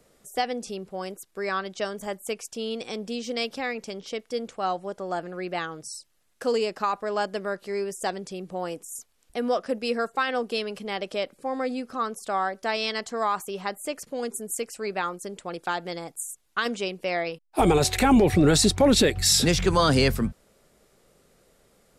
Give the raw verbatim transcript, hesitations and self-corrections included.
seventeen points. Brianna Jones had sixteen, and Dejanay Carrington chipped in twelve with eleven rebounds. Kahleah Copper led the Mercury with seventeen points. In what could be her final game in Connecticut, former UConn star Diana Taurasi had six points and six rebounds in twenty-five minutes. I'm Jane Ferry. I'm Alistair Campbell from The Rest is Politics. Nish Kumar here from